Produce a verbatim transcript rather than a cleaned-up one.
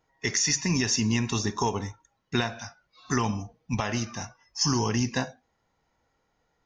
Existen yacimientos de cobre, plata, plomo, barita, fluorita.